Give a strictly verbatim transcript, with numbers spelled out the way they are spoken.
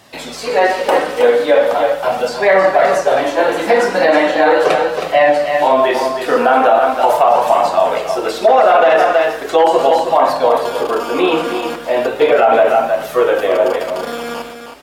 So here I'm the square root by this dimensionality, depends on the dimensionality, and, and on this term lambda, how far the funds are away. So the smaller lambda is, the closer those points go towards the mean, and the bigger lambda is the further they are away.